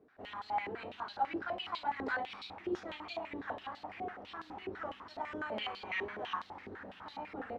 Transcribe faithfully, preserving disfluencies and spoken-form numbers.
ทำแชร์เองค่ะก็ไม่ค่อยมีใครมาทำอะไรพี่แชร์เองค่ะก็แค่ทำให้ผ่านก็ได้อะไรอย่างเงี้ยค่ะให้คนได้